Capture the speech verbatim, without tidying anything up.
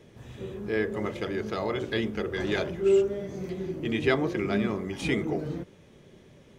eh, comercializadores e intermediarios. Iniciamos en el año dos mil cinco.